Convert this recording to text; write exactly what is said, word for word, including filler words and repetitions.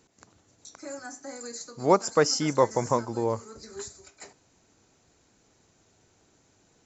вот спасибо помогло